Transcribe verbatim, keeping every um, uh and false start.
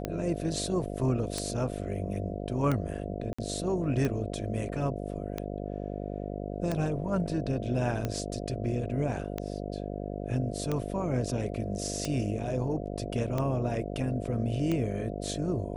Life is so full of suffering and torment, and so little to make up for it, that I wanted at last to be at rest. And so far as I can see, I hope to get all I can from here, too.